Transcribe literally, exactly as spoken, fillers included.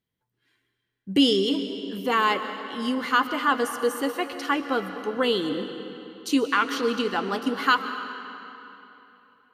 B, that you have to have a specific type of brain to actually do them. Like you have